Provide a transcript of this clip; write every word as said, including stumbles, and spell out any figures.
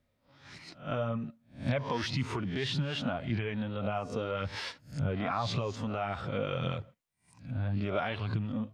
Um, He, positief voor de business. Nou, iedereen inderdaad uh, uh, die aansloot vandaag, uh, uh, die hebben eigenlijk een,